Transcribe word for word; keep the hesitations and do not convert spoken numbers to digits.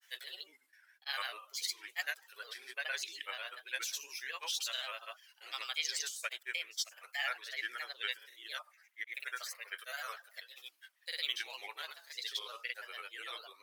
possibilitat que la possibilitat sigui de diversos llocs en el mateix espai de temps. Per tant, la gent ha de poder tenir i aquest aspecte tenim molt molt bé, que és la pedagogia